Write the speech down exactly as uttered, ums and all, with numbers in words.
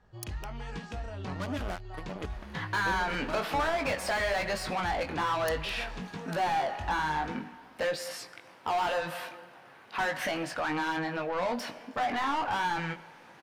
Um, before I get started, I just want to acknowledge that um, there's a lot of hard things going on in the world right now. Um,